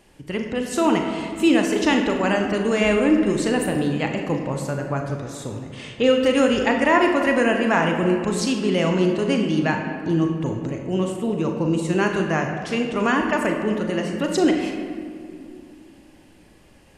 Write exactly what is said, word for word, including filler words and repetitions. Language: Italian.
tre persone, fino a seicentoquarantadue euro in più se la famiglia è composta da quattro persone. E ulteriori aggravi potrebbero arrivare con il possibile aumento dell'I V A in ottobre. Uno studio commissionato da Centro Marca fa il punto della situazione